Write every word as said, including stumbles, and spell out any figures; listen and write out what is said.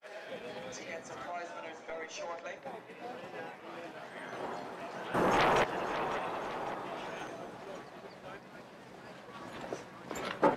To get some prize winners very shortly.